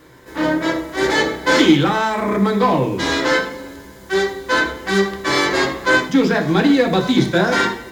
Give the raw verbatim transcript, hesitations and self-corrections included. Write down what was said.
Pilar Mangol. Josep Maria Batista